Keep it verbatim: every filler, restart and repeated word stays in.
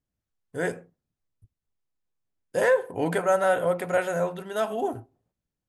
É, é, ou quebrar na, ou quebrar a janela e dormir na rua.